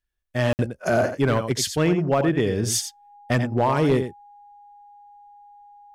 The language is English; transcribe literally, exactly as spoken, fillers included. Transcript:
and uh, you know, explain what it is and why it